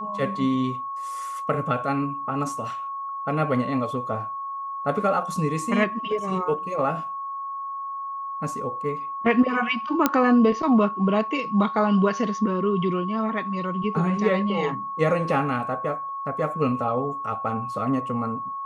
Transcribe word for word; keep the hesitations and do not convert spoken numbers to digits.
jadi Oh, perdebatan panas lah, karena banyak yang nggak suka. Tapi kalau aku sendiri sih Red masih Mirror. oke lah, masih oke. Red Mirror itu bakalan besok bak- berarti bakalan buat series baru judulnya Red Mirror gitu Ah iya itu, rencananya ya. ya rencana, tapi aku, tapi aku belum tahu kapan. Soalnya cuman